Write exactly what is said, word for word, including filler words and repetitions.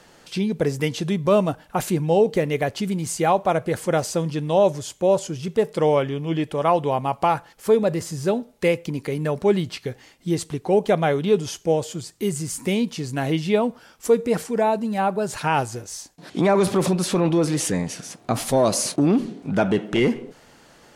O presidente do IBAMA afirmou que a negativa inicial para a perfuração de novos poços de petróleo no litoral do Amapá foi uma decisão técnica e não política, e explicou que a maioria dos poços existentes na região foi perfurado em águas rasas. Em águas profundas foram duas licenças, a Foz um, da B P,